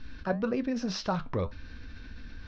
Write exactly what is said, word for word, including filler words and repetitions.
I believe he's a stockbroker.